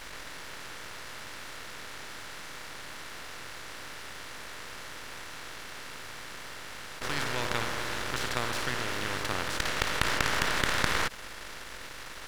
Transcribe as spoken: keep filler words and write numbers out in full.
Please welcome Mister Thomas Friedman of the New York Times.